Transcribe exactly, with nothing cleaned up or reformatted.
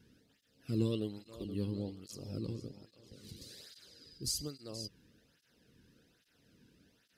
حلال کن یا امام رضا، حلال. بسم الله.